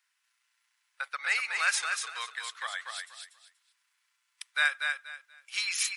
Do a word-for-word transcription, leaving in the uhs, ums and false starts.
that the main lesson of the book is Christ. That, that he's